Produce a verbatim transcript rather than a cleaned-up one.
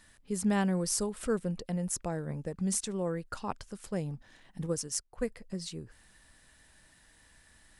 His manner was so fervent and inspiring that Mister Lorry caught the flame and was as quick as youth.